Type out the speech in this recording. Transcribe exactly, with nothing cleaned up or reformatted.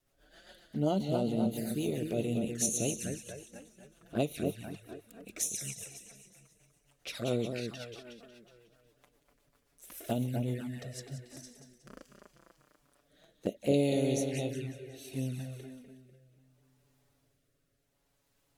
not held in fear but in excitement. I feel excited, charged, thunder in distance. The air is heavy, humid.